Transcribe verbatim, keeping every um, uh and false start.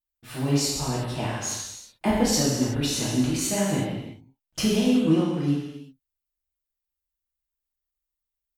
Voice Podcast, episode number seventy-seven. Today we'll read